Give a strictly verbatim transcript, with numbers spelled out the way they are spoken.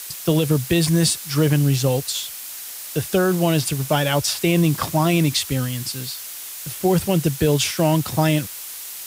deliver business-driven results. The third one is to provide outstanding client experiences. The fourth one, to build strong client